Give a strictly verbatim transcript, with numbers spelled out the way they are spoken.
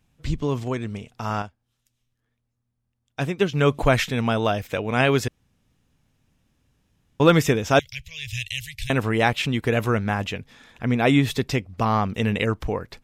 People avoided me. Uh, I think there's no question in my life that when I was... Well, let me say this. I, I probably have had every kind of reaction you could ever imagine. I mean, I used to take bomb in an airport.